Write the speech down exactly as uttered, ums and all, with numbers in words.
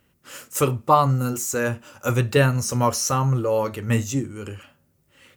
Förbannelse över den som har samlag med djur.